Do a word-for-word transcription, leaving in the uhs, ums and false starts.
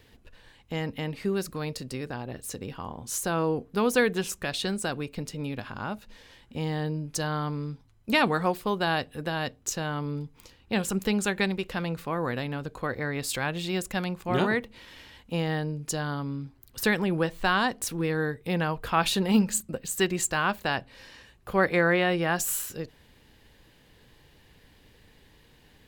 And, and who is going to do that at City Hall? So those are discussions that we continue to have. And, um, yeah, we're hopeful that, that um, you know, some things are going to be coming forward. I know the core area strategy is coming forward. Yeah. And um, certainly with that, we're, you know, cautioning city staff that core area, yes, it,